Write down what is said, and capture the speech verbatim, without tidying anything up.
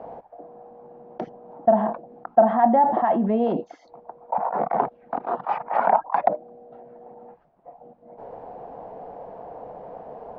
terhadap H I V AIDS.